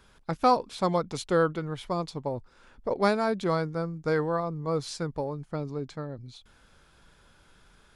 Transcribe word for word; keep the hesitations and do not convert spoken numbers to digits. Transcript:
I felt somewhat disturbed and responsible, but when I joined them, they were on most simple and friendly terms.